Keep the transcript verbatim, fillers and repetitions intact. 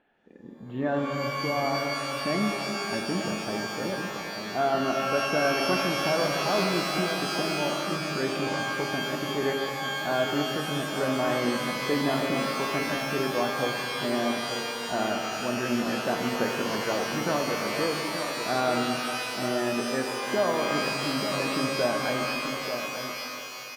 Jianhua Cheng, I think that's how you say it. Um, but uh, the question is titled, how do you achieve sustainable inspiration as a full-time educator? Uh, for this person, read my big announcement, full-time educator blog post, and uh, wondering if that means I quit my job at Utah, which I did. Um, and if so, he mentions that I